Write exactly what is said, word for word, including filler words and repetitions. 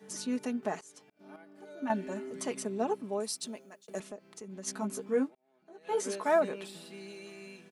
as you think best. Remember, it takes a lot of voice to make much effect in this concert room, and the place is crowded.